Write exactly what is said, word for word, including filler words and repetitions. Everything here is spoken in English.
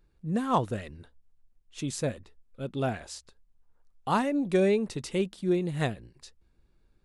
"Now then," she said at last, "I'm going to take you in hand."